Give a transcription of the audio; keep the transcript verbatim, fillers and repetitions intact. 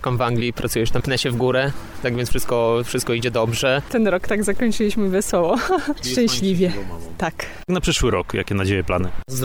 W Anglii pracujesz tam, pnę się w górę, tak więc wszystko, wszystko idzie dobrze. Ten rok tak zakończyliśmy wesoło, szczęśliwie. Tak. Na przyszły rok, jakie nadzieje, plany?